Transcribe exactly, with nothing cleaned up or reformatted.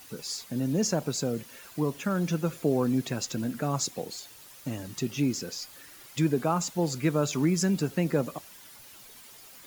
And in this episode, we'll turn to the four New Testament Gospels and to Jesus. Do the Gospels give us reason to think of